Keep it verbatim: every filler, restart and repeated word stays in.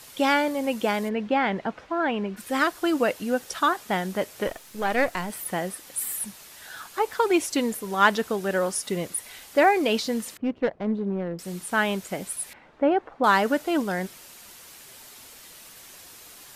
again and again and again, applying exactly what you have taught them that the letter S says S. I call these students logical literal students. They're our nation's future engineers and scientists. They apply what they learn